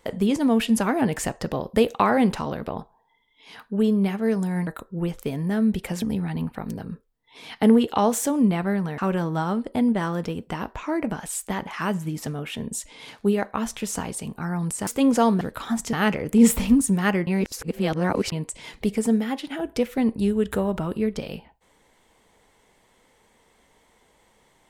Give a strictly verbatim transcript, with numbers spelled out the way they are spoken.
these emotions are unacceptable. They are intolerable. We never learn within them because we're running from them. And we also never learn how to love and validate that part of us that has these emotions. We are ostracizing our own self. These things all matter, constant matter. These things matter because imagine how different you would go about your day.